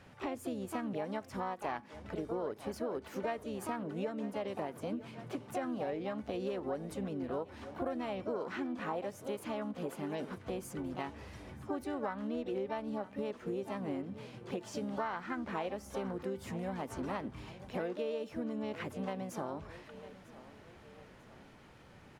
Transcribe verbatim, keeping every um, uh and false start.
팔 세 이상 면역 저하자, 그리고 최소 두 가지 이상 위험인자를 가진 특정 연령대의 원주민으로 코로나십구 항바이러스제 사용 대상을 확대했습니다. 호주 왕립 일반의협회 부회장은 백신과 항바이러스제 모두 중요하지만 별개의 효능을 가진다면서